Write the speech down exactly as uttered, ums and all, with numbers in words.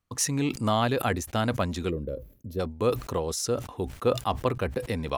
ബോക്സിംഗിൽ നാല് അടിസ്ഥാന പഞ്ചുകളുണ്ട്, ജബ്, cross, hook, uppercut എന്നിവ.